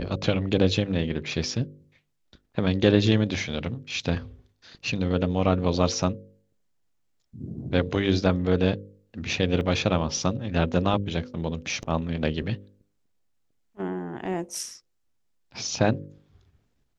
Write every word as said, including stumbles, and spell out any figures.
Atıyorum geleceğimle ilgili bir şeyse. Hemen geleceğimi düşünürüm. İşte şimdi böyle moral bozarsan ve bu yüzden böyle bir şeyleri başaramazsan ileride ne yapacaksın bunun pişmanlığıyla gibi. Ha, evet. Sen